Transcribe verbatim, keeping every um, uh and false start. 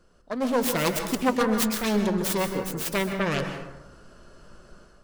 On the hillside, keep your guns trained on the circuits and stand by.